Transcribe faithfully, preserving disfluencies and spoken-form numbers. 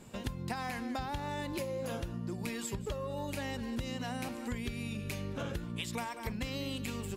Tired mind, yeah, the whistle blows and then I'm free. It's like an angel's